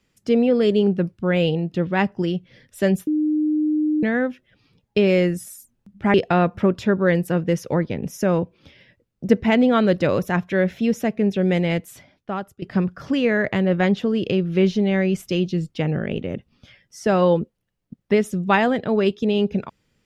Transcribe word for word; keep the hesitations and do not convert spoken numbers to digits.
stimulating the brain directly, since the nerve is probably a protuberance of this organ. So depending on the dose, after a few seconds or minutes, thoughts become clear and eventually a visionary stage is generated. So this violent awakening can